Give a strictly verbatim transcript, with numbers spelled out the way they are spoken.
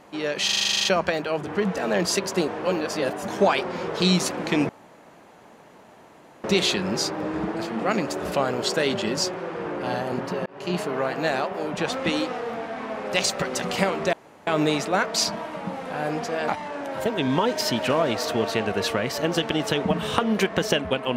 the uh, sharp end of the grid down there in sixteenth. On just, yeah, quite his conditions as we run into the final stages. And uh, Kiefer right now will just be desperate to count down these laps. And uh, I think we might see dries towards the end of this race. Enzo Benito one hundred percent went on